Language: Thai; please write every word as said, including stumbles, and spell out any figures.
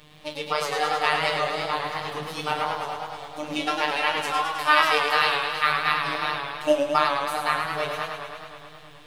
ให้ไปใช้กรรมการให้เราได้การที่คุณพี่มาแล้วคุณพี่ต้องการรับผิดชอบค่าใช้จ่ายทางการเงินทุกบาททุกสตางค์ด้วยครับ